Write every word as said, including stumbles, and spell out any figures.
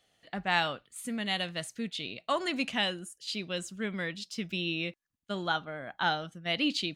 about Simonetta Vespucci, only because she was rumored to be the lover of the Medici.